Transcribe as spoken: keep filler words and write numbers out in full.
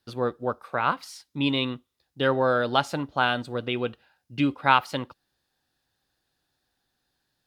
were, were crafts, meaning there were lesson plans where they would do crafts and